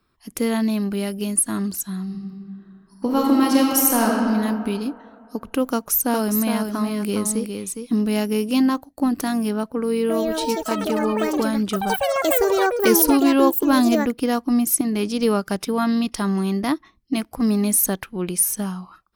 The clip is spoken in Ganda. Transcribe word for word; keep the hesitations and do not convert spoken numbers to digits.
ate era n'embuyaga ensaamusaamu. Okuva ku makya ku ssaawa kumi na bbiri okutuuka ku ssaawa emu ey'akawungeezi, embuyaga egenda kukunta ng'eva ku luuyi lw'obukiikaddyo bw'obugwanjuba. Esuubirwa okuba ng'eddukira ku misinde egiri wakati wa mita mwenda ne kkumi n'essatu buli ssaawa.